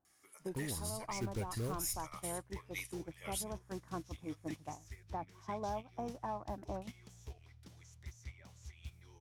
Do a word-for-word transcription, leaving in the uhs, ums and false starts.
Visit hello alma dot com slash therapy sixty to schedule a free consultation today. That's hello, A L M A,